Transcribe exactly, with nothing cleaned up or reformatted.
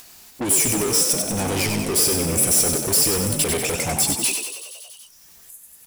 Au sud-ouest, la région possède une façade océanique avec l'Atlantique.